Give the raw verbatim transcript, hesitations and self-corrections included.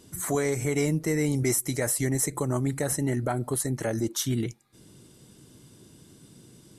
Fue gerente de investigaciones económicas en el Banco Central de Chile.